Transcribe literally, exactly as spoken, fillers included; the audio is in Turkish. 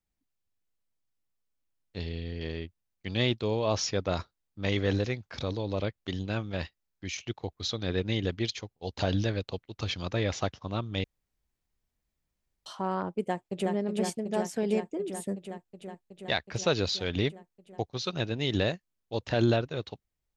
Ee, Güneydoğu Asya'da meyvelerin kralı olarak bilinen ve güçlü kokusu nedeniyle birçok otelde ve toplu taşımada yasaklanan meyve. Ha, bir dakika cümlenin başını bir daha söyleyebilir misin? Ya kısaca söyleyeyim. Kokusu nedeniyle otellerde ve toplu